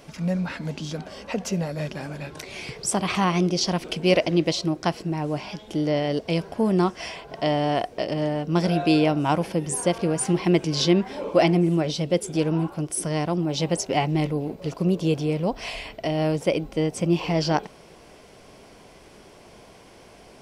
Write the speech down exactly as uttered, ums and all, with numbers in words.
الفنان محمد اللم، حدثينا على هذا العمل هذا. بصراحة عندي شرف كبير أني باش نوقف مع واحد الأيقونة مغربية معروفة بزاف اللي هو سي محمد اللم، وأنا من المعجبات ديالو من كنت صغيرة ومعجبات بأعماله بالكوميديا ديالو. زائد ثاني حاجة